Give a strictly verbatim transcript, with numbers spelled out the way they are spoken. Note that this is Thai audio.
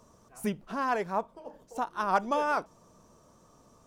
สิบห้าเลยครับสะอาดมาก